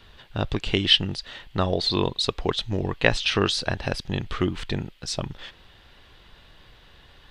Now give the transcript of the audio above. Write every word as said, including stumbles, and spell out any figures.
applications. Now also supports more gestures and has been improved in some